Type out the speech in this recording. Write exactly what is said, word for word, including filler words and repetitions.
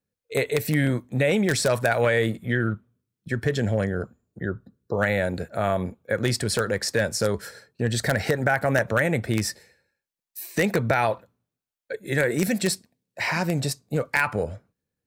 if you name yourself that way, you're you're pigeonholing your your brand, um, at least to a certain extent. So, you know, just kind of hitting back on that branding piece. Think about, you know, even just having just, you know, Apple.